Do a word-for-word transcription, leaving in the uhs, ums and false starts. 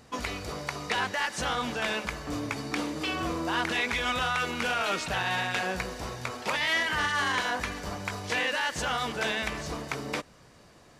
Got that something I think you'll understand when I say that something's